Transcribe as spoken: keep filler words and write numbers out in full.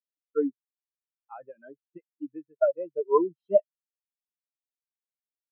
through, I don't know, sixty business ideas that were all shit.